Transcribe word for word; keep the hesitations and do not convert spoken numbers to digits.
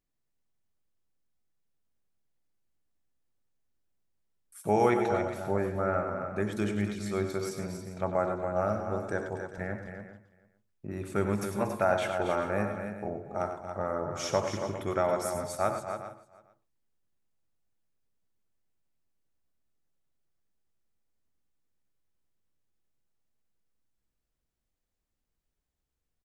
Foi, cara, foi uma, desde dois mil e dezoito, assim, trabalhando lá, voltei há pouco tempo, e foi muito fantástico lá, né? O, a- a- o choque cultural, assim, sabe?